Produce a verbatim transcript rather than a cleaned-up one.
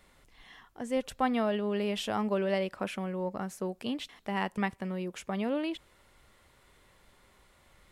Azért spanyolul és angolul elég hasonló a szókincs, tehát megtanuljuk spanyolul is.